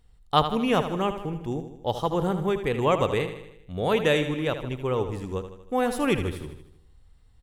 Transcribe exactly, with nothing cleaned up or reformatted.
আপুনি আপোনাৰ ফোনটো অসাৱধান হৈ পেলোৱাৰ বাবে মই দায়ী বুলি আপুনি কৰা অভিযোগত মই আচৰিত হৈছোঁ।